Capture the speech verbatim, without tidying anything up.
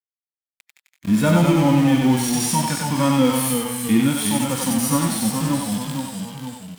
Les amendements numéros six cent quatre-vingt-neuf et neuf cent soixante-cinq sont pris en compte.